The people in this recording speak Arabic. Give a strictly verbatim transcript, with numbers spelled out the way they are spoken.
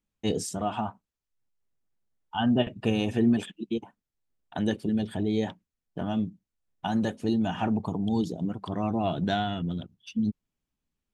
الصراحة عندك آه، فيلم الخلية. عندك فيلم الخلية. تمام. عندك فيلم حرب كرموز أمير كرارة ده من